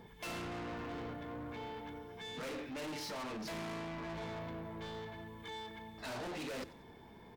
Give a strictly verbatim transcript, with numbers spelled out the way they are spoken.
Write many songs. I hope you guys